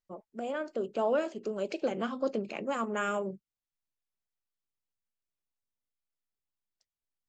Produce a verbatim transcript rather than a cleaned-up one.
Bé nó từ chối á, thì tôi nghĩ chắc là nó không có tình cảm với ông đâu.